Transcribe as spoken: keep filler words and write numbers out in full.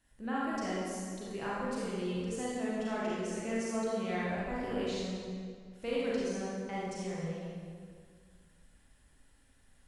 The malcontents took the opportunity to send home charges against Laudonnière of peculation, favoritism, and tyranny.